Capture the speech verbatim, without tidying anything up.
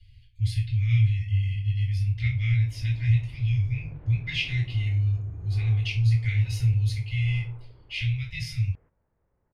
conceitual e, e de divisão do trabalho, etcétera, a gente falou, vamos, vamos pescar aqui o, os elementos musicais dessa música que chamam a atenção.